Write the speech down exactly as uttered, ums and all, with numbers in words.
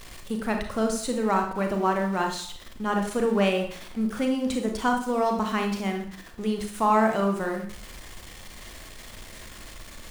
He crept close to the rock where the water rushed, not a foot away, and clinging to the tough laurel behind him, leaned far over.